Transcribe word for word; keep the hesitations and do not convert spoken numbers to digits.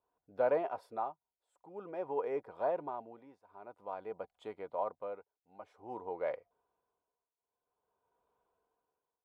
دریں اثنا اسکول میں وہ ایک غیر معمولی ذہانت والے بچے کے طور پر مشہور ہو گئے۔